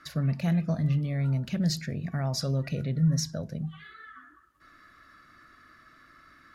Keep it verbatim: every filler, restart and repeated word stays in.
for mechanical engineering and chemistry are also located in this building.